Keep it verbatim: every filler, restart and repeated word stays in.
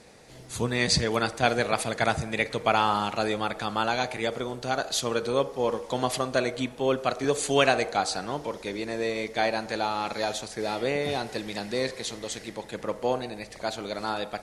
Funes, eh, buenas tardes. Rafa Alcaraz en directo para Radio Marca Málaga. Quería preguntar sobre todo por cómo afronta el equipo el partido fuera de casa, ¿no? Porque viene de caer ante la Real Sociedad B, ante el Mirandés, que son dos equipos que proponen, en este caso el Granada de Pachi